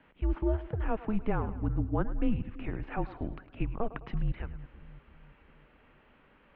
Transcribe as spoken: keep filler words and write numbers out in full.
He was less than halfway down when the one maid of Kara's household came up to meet him.